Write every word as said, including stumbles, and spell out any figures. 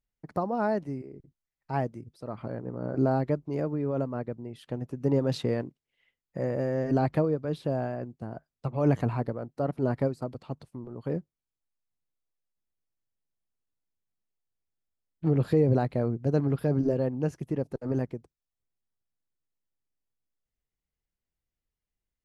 طعمها عادي. عادي بصراحة يعني، ما لا عجبني قوي ولا ما عجبنيش، كانت الدنيا ماشية يعني. آه، العكاوي يا باشا انت. طب هقول لك على حاجة بقى، انت تعرف ان العكاوي ساعات بتحط في الملوخية؟ ملوخية بالعكاوي بدل ملوخية بالأرانب، ناس كتيرة بتعملها كده.